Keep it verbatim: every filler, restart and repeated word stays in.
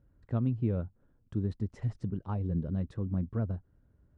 coming here to this detestable island, and I told my brother,